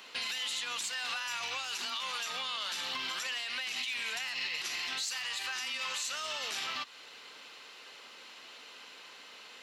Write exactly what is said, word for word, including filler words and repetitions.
Convince yourself I was the only one. Really make you happy, satisfy your soul.